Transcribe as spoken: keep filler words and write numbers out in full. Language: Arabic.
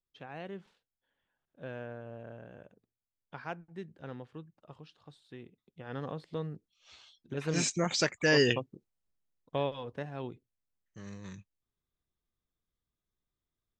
مش عارف آه، احدد انا المفروض اخش تخصص ايه. يعني انا اصلا لازم حاسس نفسك تايه. اتخصص. اه تاه اوي. مم.